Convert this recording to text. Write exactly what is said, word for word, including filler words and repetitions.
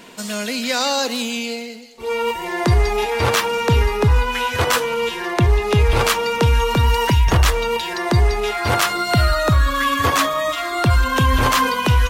नाले यारी